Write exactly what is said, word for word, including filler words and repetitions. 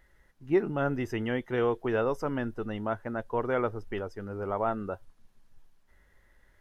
Gilman diseñó y creó cuidadosamente una imagen acorde a las aspiraciones de la banda.